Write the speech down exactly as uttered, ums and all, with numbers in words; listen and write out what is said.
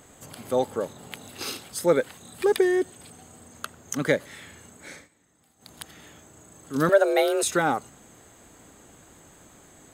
Velcro. Slip it. Flip it. Okay. Remember the main strap.